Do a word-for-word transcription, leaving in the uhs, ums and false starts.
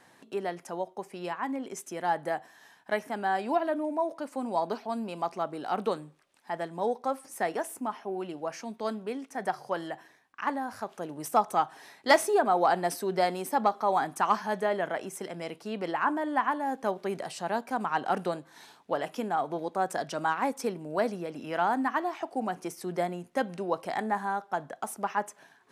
إلى التوقف عن الاستيراد، ريثما يعلن موقف واضح من مطلب الأردن. هذا الموقف سيسمح لواشنطن بالتدخل على خط الوساطة، لا سيما وأن السوداني سبق وأن تعهد للرئيس الأمريكي بالعمل على توطيد الشراكة مع الأردن، ولكن ضغوطات الجماعات الموالية لإيران على حكومة السودان تبدو وكأنها قد أصبحت